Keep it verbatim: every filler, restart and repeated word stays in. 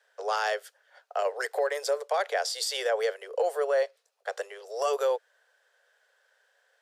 live uh, recordings of the podcast. You see that we have a new overlay, got the new logo.